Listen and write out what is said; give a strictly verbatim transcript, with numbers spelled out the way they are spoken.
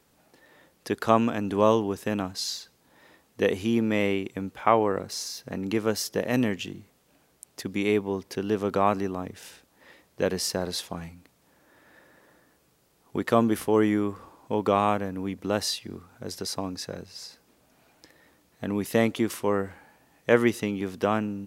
to come and dwell within us, that He may empower us and give us the energy to be able to live a godly life that is satisfying. We come before you, O God, and we bless you, as the song says. And we thank you for everything you've done